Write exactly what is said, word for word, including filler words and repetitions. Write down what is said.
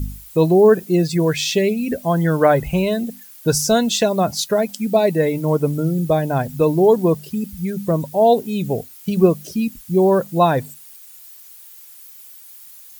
The Lord is your shade on your right hand. The sun shall not strike you by day, nor the moon by night. The Lord will keep you from all evil. He will keep your life.